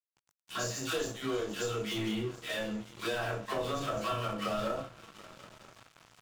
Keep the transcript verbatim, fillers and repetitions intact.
My sister is due in just a few weeks, and when I have problems, I find my brother.